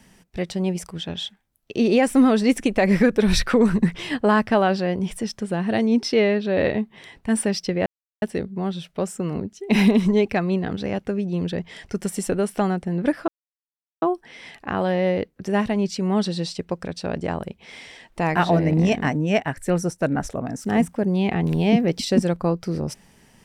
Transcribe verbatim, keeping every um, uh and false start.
Prečo nevyskúšaš? Ja som ho vždycky tak ako trošku lákala, že nechceš to zahraničie, že tam sa ešte viac môžeš posunúť niekam inám, že ja to vidím, že tuto si sa dostal na ten vrchol, ale v zahraničí môžeš ešte pokračovať ďalej. Takže, a on nie a nie a chcel zostať na Slovensku. Najskôr nie a nie, veď šesť rokov tu zostal.